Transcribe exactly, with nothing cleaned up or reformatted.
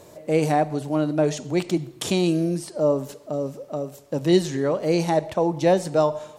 Ahab was one of the most wicked kings of, of, of, of Israel. Ahab told Jezebel